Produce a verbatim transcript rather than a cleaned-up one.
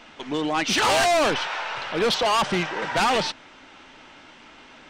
Blue line scores! Oh, just off. He Dallas.